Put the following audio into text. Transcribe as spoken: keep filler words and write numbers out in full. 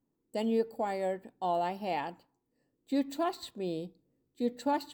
Then you acquired all I had. Do you trust me? Do you trust